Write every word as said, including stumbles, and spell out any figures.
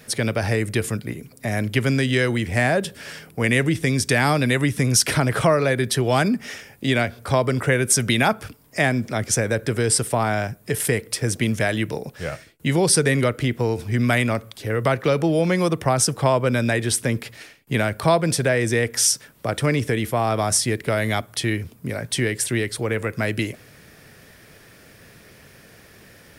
it's going to behave differently. And given the year we've had, when everything's down and everything's kind of correlated to one, you know, carbon credits have been up. And like I say, that diversifier effect has been valuable. Yeah. You've also then got people who may not care about global warming or the price of carbon, and they just think, you know, carbon today is X. By twenty thirty-five, I see it going up to, you know, two X, three X, whatever it may be.